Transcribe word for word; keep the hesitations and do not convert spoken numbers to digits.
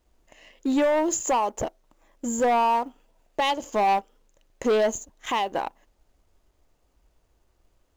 You thought the beautiful place had